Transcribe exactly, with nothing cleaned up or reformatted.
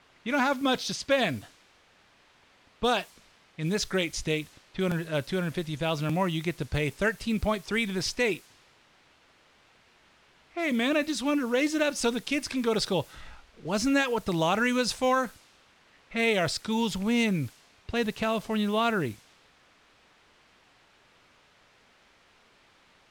you don't have much to spend. But in this great state, two hundred, uh, two hundred fifty thousand dollars or more, you get to pay thirteen point three to the state. Hey, man, I just wanted to raise it up so the kids can go to school. Wasn't that what the lottery was for? Hey, our schools win. Play the California lottery.